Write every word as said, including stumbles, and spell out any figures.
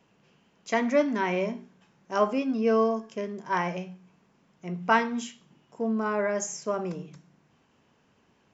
Chandran Nair Alvin Yeo Khirn Hai and Punch Coomaraswamy